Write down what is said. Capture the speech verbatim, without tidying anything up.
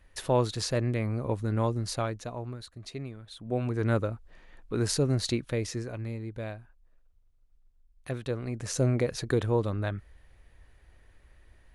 Falls descending over the northern sides are almost continuous, one with another, but the southern steep faces are nearly bare. Evidently the sun gets a good hold on them.